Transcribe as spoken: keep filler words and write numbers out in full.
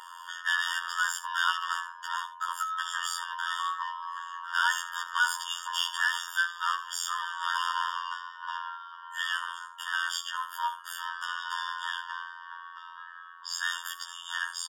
Safety, yes.